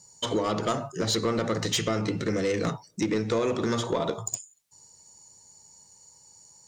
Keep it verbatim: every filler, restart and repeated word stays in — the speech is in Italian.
squadra, la seconda partecipante in Prima Lega, diventò la prima squadra.